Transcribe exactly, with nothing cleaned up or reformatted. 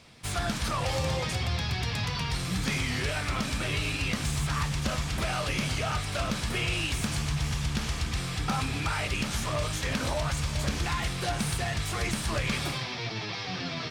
Trojan horse, tonight the sentries sleep.